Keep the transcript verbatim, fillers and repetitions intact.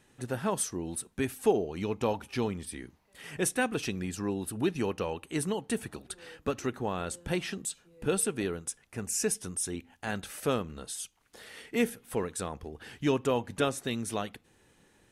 the house rules before your dog joins you. Establishing these rules with your dog is not difficult, but requires patience, perseverance, consistency, and firmness. If, for example, your dog does things like